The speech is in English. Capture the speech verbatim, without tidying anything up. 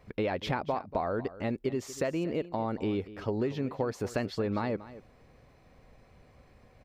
A I chatbot, Bard, and it is setting it on a collision course, essentially, in my